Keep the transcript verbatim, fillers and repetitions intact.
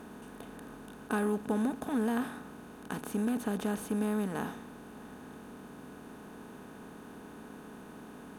àròpọ̀ mọ́kànlá àti mẹ́ta já sí mẹ́rìnlá.